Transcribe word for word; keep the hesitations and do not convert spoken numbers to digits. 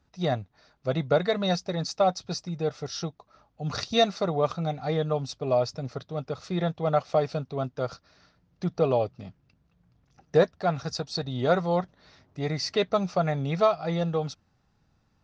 teen, wat die burgemeester en stadsbestuurder versoek om geen verhoging in eiendomsbelasting vir twintig vyf-en-twintig vyf-en-twintig toe te laat nie. Dit kan gesubsidieer word deur die skepping van 'n nuwe eiendoms